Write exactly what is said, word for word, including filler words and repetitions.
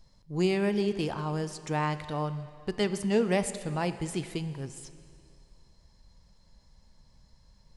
Wearily the hours dragged on, but there was no rest for my busy fingers.